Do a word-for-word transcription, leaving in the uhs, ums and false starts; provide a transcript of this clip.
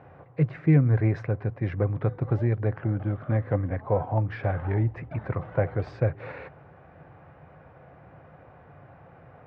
Egy filmrészletet is bemutattak az érdeklődőknek, aminek a hangsávjait itt rakták össze.